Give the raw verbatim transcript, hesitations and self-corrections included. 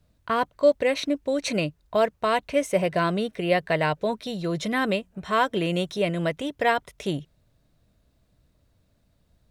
आपको प्रश्न पूछने और पाठ्य सहगामी क्रियाकलापों की योजना में भाग लेने की अनुमति प्राप्त थी।